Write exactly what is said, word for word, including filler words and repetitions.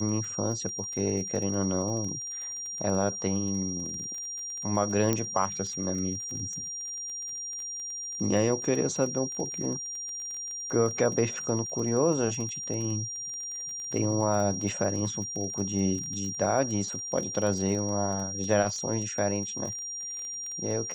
minha infância, porque, querendo ou não, ela tem uma grande parte, assim, da minha infância. E aí eu queria saber um pouquinho, que eu acabei ficando curioso, a gente tem, tem uma diferença um pouco de, de idade, isso pode trazer uma gerações diferentes, né? E aí eu